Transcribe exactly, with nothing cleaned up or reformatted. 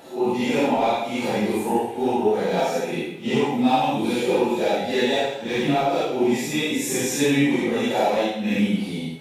और दीगर मवाद की खरीदो फरोख्त को रोका जा सके। ये हुक्मनामा गुज़श्ता रोज जारी किया गया, लेकिन अब तक पुलिस ने इस सिलसिले में कोई बड़ी कार्रवाई नहीं की।